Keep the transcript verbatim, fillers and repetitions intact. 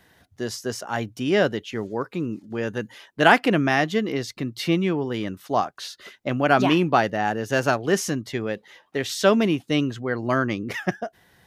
this this idea that you're working with, and that I can imagine is continually in flux. And what I Yeah. mean by that is, as I listen to it, there's so many things we're learning